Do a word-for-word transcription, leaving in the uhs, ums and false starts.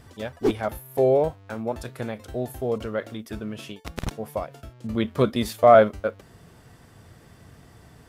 Yeah, we have four and want to connect all four directly to the machine, or five. We'd put these five, uh,